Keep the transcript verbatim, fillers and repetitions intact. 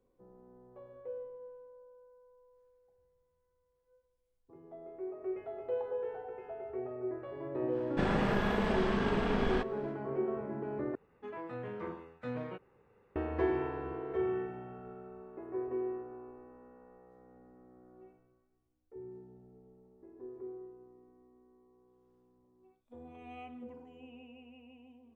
Ambro